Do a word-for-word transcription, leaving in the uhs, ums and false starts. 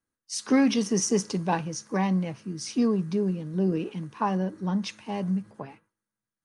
Scrooge is assisted by his grandnephews Huey, Dewey, and Louie, and pilot Lunchpad McQuack.